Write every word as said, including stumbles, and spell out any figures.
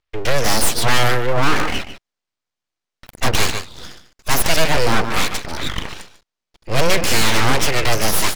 do this wherever you are. Okay, let's get even more practical. When you can, I want you to do this